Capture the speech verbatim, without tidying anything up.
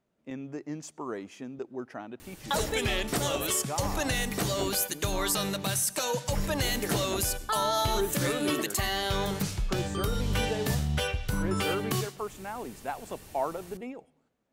in the inspiration that we're trying to teach you. Open and close, open and close. The doors on the bus go open and close all through the town. Preserving who they were, preserving their personalities. That was a part of the deal.